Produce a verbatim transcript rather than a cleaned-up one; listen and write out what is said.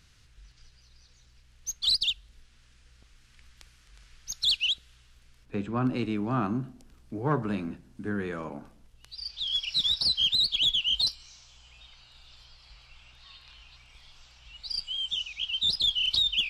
Page one eighty-one, warbling vireo.